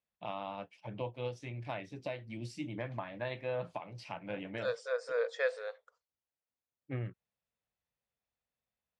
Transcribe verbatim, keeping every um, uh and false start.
啊、很多歌星他也是在游戏里面买那个房产的，有没有？是是是，确实。嗯，